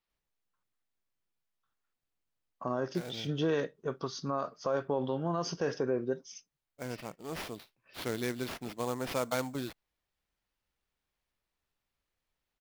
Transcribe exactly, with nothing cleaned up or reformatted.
Analitik Yani düşünce yapısına sahip olduğumu nasıl test edebiliriz? evet abi, nasıl söyleyebilirsiniz bana, mesela ben bu